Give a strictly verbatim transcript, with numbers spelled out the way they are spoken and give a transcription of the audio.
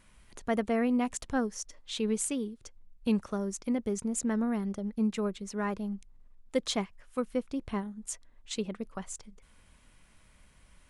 By the very next post she received, enclosed in a business memorandum in George's writing, the check for fifty pounds she had requested.